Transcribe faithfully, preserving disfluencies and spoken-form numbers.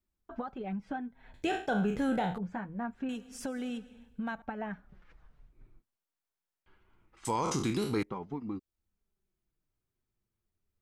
Võ Thị Ánh Xuân tiếp Tổng Bí thư Đảng Cộng sản Nam Phi Soli Mapala. Phó Chủ tịch nước bày tỏ vui mừng